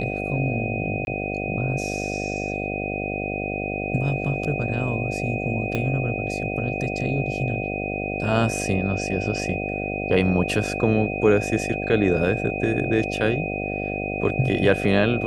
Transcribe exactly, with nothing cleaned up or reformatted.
es como más, más, más preparado, así como que hay una preparación para el techay original. Ah, sí, no, sí, eso sí. Que hay muchas, como por así decir, calidades de, de, de chai. Porque, y al final,